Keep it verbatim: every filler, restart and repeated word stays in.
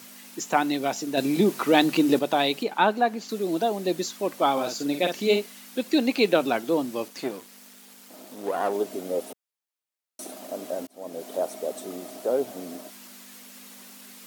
स्थानीय बासिन्दा ल्युक ऱ्यान्किनले बताए कि आगलागी सुरु हुँदा उनले विस्फोटको आवाज सुनेका थिए र त्यो निकै डरलाग्दो अनुभव थियो। I lived in the and, and one of the house about two years ago, and